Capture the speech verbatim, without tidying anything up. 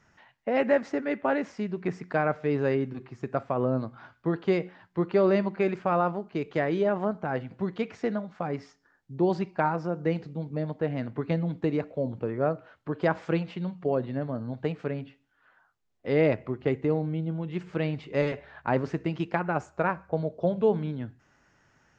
É, deve ser meio parecido o que esse cara fez aí do que você tá falando. Porque, porque eu lembro que ele falava o quê? Que aí é a vantagem. Por que que você não faz doze casas dentro do mesmo terreno? Porque não teria como, tá ligado? Porque a frente não pode, né, mano? Não tem frente. É, porque aí tem um mínimo de frente. É, aí você tem que cadastrar como condomínio.